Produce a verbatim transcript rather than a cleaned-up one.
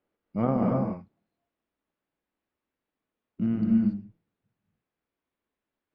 اه اه. امم